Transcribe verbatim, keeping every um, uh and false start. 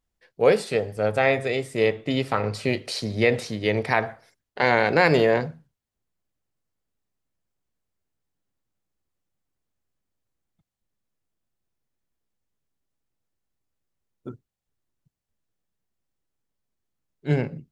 我会选择在这一些地方去体验体验看。啊、那你呢？嗯